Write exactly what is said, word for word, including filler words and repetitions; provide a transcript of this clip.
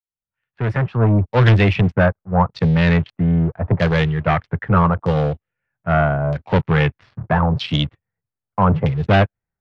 So essentially, organizations that want to manage the, I think I read in your docs, the canonical uh, corporate balance sheet on chain. Is that